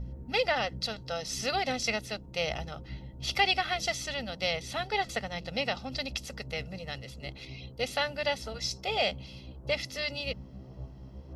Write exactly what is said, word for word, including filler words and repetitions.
目がちょっとすごい乱視が強くて、あの、光が反射するので、サングラスがないと目が本当にきつくて無理なんですね。で、サングラスをして、で、普通に